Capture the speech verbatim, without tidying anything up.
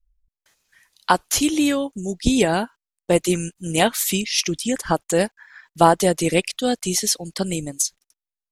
Attilio Muggia, bei dem Nervi studiert hatte, war der Direktor dieses Unternehmens.